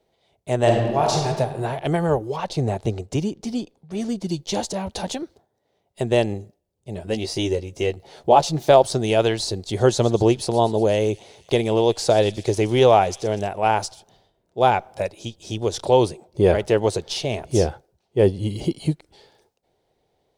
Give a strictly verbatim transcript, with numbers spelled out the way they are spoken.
And then watching that, that and I, I remember watching that thinking, did he, did he really, did he just out touch him? And then, you know, then you see that he did. Watching Phelps and the others, and you heard some of the bleeps along the way, getting a little excited because they realized during that last lap that he, he was closing. Yeah. Right? There was a chance. Yeah. Yeah. You, you,